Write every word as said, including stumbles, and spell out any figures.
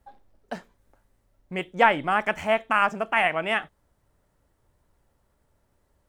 เม็ดใหญ่มากกระแทกตาฉันจะแตกแล้วเนี่ย